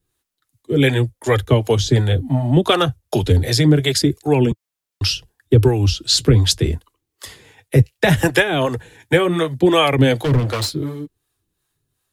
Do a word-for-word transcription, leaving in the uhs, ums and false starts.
Leningrad Cowboysin mukana, kuten esimerkiksi Rolling Stones ja Bruce Springsteen. Että tämä on, ne on puna-armeijan korvan kanssa